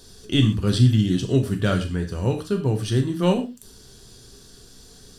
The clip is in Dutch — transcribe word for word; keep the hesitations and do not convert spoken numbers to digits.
in Brazilië is ongeveer duizend meter hoogte boven zeeniveau.